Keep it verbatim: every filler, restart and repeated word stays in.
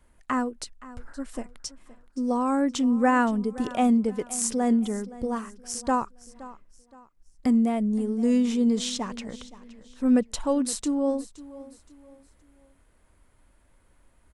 out, perfect, large and round at the end of its slender black stalk. And then the illusion is shattered. From a toadstool